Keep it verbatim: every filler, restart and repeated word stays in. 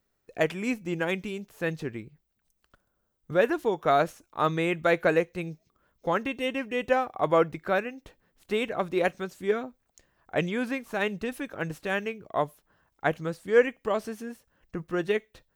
at least the nineteenth century. Weather forecasts are made by collecting quantitative data about the current state of the atmosphere and using scientific understanding of atmospheric processes to project